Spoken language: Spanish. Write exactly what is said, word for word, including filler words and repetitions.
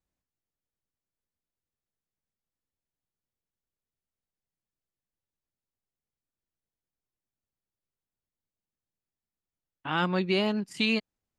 Ah, muy bien, sí.